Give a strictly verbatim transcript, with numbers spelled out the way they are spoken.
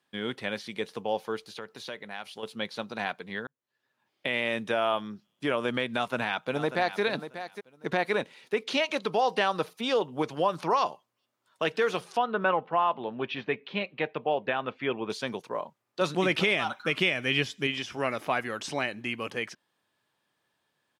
new. Tennessee gets the ball first to start the second half, so let's make something happen here. And, um, you know, they made nothing happen, and nothing they packed happened, it in. They packed it. They pack it in. They can't get the ball down the field with one throw. Like, there's a fundamental problem, which is they can't get the ball down the field with a single throw. Doesn't well, they can. They can. They just they just run a five yard slant, and Debo takes it.